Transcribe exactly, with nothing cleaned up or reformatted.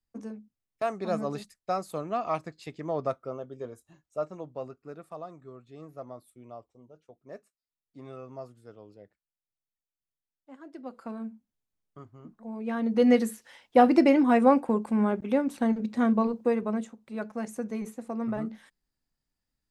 Anladım. Sen biraz Anladım. alıştıktan sonra artık çekime odaklanabiliriz. Zaten o balıkları falan göreceğin zaman suyun altında çok net, inanılmaz güzel olacak. E hadi bakalım. Hı hı. O yani deneriz. Ya bir de benim hayvan korkum var biliyor musun? Hani bir tane balık böyle bana çok yaklaşsa değse Hı falan hı. ben